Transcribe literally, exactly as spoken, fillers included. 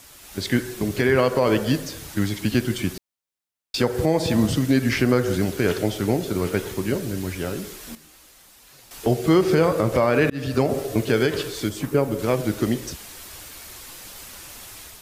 Parce que, donc, quel est le rapport avec Git? Je vais vous expliquer tout de suite. Si on reprend, si vous vous souvenez du schéma que je vous ai montré il y a trente secondes, ça ne devrait pas être trop dur, mais moi j'y arrive. On peut faire un parallèle évident donc avec ce superbe graphe de commit.